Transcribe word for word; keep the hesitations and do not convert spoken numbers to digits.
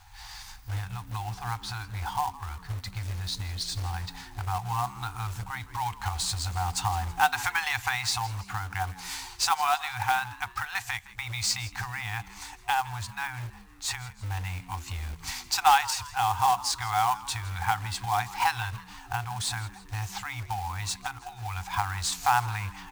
We look north are absolutely heartbroken to give you this news tonight about one of the great broadcasters of our time and a familiar face on the programme. Someone who had a prolific B B C career and was known to many of you. Tonight, our hearts go out to Harry's wife, Helen, and also their three boys and all of Harry's family